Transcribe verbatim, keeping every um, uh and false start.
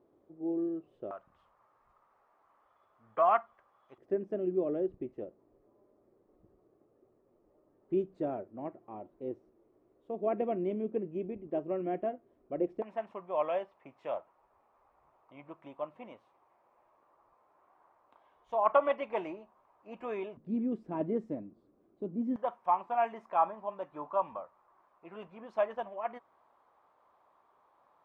Google search. Dot extension will be always feature. Feature, not R S. So whatever name you can give it, it does not matter, but extension should be always feature. You need to click on finish. So automatically it will give you suggestions. So this is the functionality is coming from the Cucumber. It will give you suggestion what is